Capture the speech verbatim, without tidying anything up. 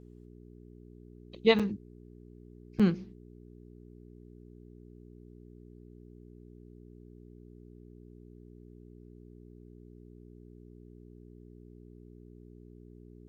Ya, hı.